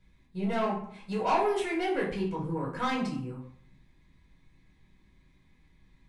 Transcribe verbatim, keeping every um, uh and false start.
You know, you always remember people who are kind to you.